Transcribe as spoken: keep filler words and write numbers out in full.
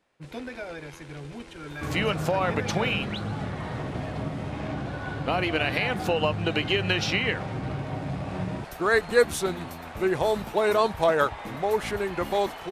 Few and far between. Not even a handful of them to begin this year. Greg Gibson, the home plate umpire, motioning to both